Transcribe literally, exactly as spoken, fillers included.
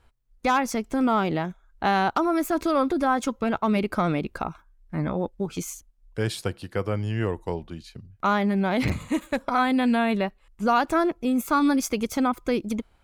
Gerçekten öyle. Ee, ama mesela Toronto daha çok böyle Amerika Amerika. Yani o, o his. beş dakikada New York olduğu için. Aynen öyle. Aynen öyle. Zaten insanlar işte geçen hafta gidip